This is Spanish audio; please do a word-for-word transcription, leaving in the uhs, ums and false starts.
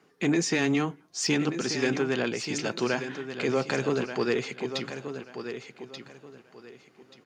En ese año, siendo en ese presidente año, de la legislatura, quedó a cargo del Poder Ejecutivo.